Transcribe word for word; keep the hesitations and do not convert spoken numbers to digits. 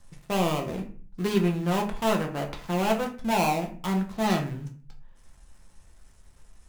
thoroughly, leaving no part of it, however small, uncleansed.